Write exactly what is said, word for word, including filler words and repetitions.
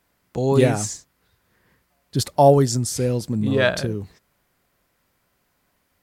boys. Yeah. Just always in salesman mode yeah. too.